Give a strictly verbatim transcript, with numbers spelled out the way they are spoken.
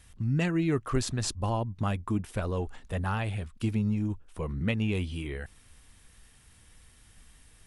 Merrier Christmas, Bob, my good fellow, than I have given you for many a year.